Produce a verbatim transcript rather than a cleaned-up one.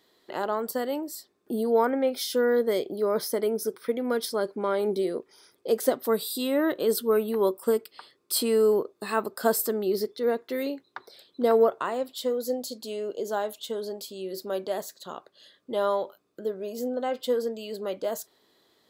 add-on settings, you want to make sure that your settings look pretty much like mine do, except for here is where you will click to have a custom music directory. Now what I have chosen to do is I've chosen to use my desktop. Now the reason that I've chosen to use my desk